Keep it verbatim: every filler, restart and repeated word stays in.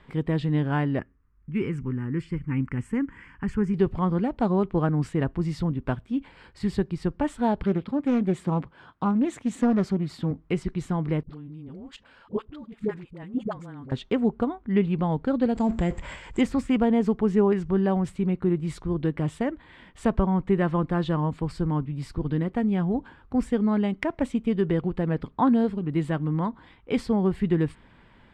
Le secrétaire général du Hezbollah, le Cheikh Naïm Kassem, a choisi de prendre la parole pour annoncer la position du parti sur ce qui se passera après le trente et un décembre en esquissant la solution et ce qui semble être une ligne rouge autour du fleuve Litanie dans un langage évoquant le Liban au cœur de la tempête. Des sources libanaises opposées au Hezbollah ont estimé que le discours de Kassem s'apparentait davantage à un renforcement du discours de Netanyahou concernant l'incapacité de Beyrouth à mettre en œuvre le désarmement et son refus de le faire.